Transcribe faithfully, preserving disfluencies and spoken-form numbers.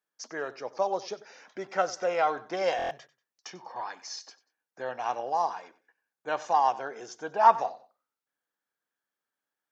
spiritual fellowship, because they are dead to Christ. They're not alive. Their father is the devil.